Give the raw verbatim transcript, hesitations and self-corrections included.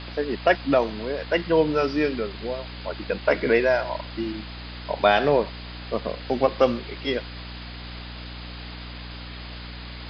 Chắc chỉ tách đồng với lại tách nhôm ra riêng được đúng không? Họ chỉ cần tách cái đấy ra họ thì họ bán thôi, không quan tâm cái kia.